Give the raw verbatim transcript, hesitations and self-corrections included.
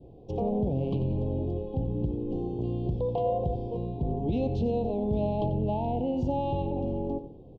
parade. Real till the red light is on.